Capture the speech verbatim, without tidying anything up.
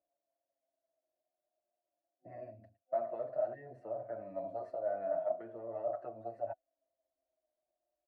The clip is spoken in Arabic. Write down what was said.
مم. أنا اتفرجت عليه بصراحة، كان مسلسل يعني حبيته أكتر مسلسل.